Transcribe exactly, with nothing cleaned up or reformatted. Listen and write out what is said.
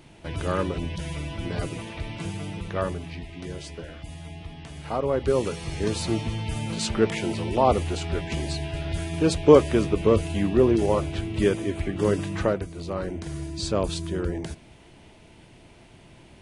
My Garmin nav Garmin G P S there. How do I build it? Here's some descriptions, a lot of descriptions. This book is the book you really want to get if you're going to try to design self-steering